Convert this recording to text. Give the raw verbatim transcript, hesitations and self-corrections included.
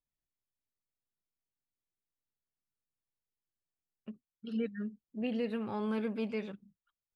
Bilirim, bilirim, onları bilirim.